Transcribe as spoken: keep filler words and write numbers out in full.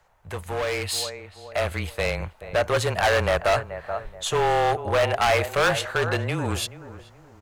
the voice, everything. That was in Araneta. So when I first heard the news,